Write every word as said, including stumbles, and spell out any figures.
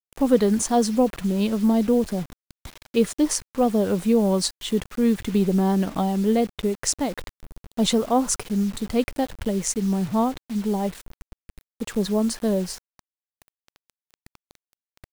Providence has robbed me of my daughter. If this brother of yours should prove to be the man I am led to expect, I shall ask him to take that place in my heart and life which was once hers."